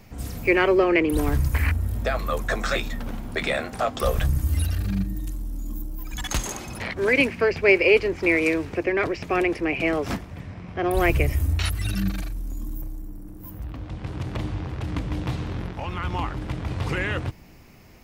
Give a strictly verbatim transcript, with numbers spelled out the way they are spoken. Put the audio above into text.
You're not alone anymore. Download complete. Begin upload. I'm reading first wave agents near you, but they're not responding to my hails. I don't like it. On my mark. Clear.